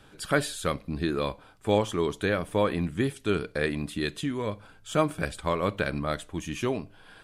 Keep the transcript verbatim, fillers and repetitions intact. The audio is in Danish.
tres, som den hedder, foreslås derfor en vifte af initiativer, som fastholder Danmarks position